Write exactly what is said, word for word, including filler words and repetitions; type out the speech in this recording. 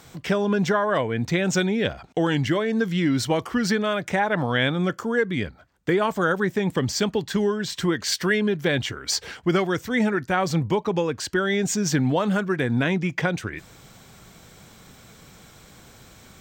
Kilimanjaro in Tanzania, or enjoying the views while cruising on a catamaran in the Caribbean. They offer everything from simple tours to extreme adventures, with over three hundred thousand bookable experiences in one hundred ninety countries.